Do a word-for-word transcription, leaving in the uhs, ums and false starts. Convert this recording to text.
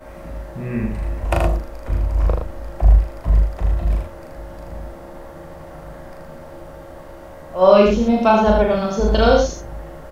Hmm. Hoy sí me pasa, pero nosotros